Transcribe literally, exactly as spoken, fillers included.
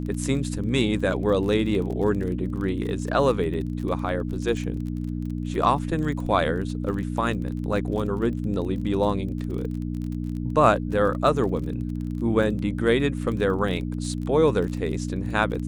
It seems to me that where a lady of ordinary degree is elevated to a higher position, she often requires a refinement like one originally belonging to it. But there are other women who, when degraded from their rank, spoil their taste and habits